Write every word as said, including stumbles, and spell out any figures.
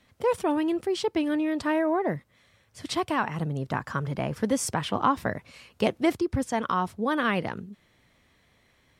they're throwing in free shipping on your entire order. So check out adam and eve dot com today for this special offer. Get fifty percent off one item.